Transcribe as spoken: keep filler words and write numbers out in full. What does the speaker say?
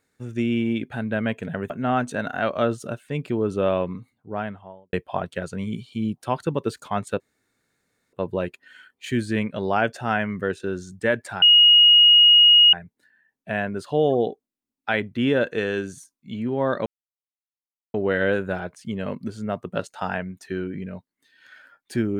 the pandemic and everything not, and I I was I think it was, um, Ryan Holiday podcast, and he he talked about this concept of, like, choosing alive time versus dead time, and this whole idea is you are aware that, you know, this is not the best time to, you know, to